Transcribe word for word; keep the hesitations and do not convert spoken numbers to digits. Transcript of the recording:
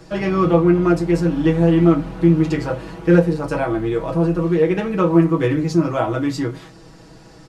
पालिकाको डकुमेन्टमा चाहिँ के छ लेखाइमा प्रिन्ट मिस्टेक छ त्यसलाई फेरि सच्याएर हाल्न मिल्यो अथवा चाहिँ तपाईँको एकाडेमिक डकुमेन्टको भेरिफिकेसनहरू हाल्न बिर्सियो